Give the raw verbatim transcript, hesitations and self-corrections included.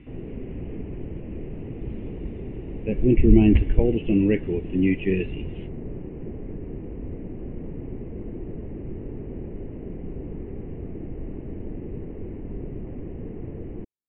That winter remains the coldest on record for New Jersey.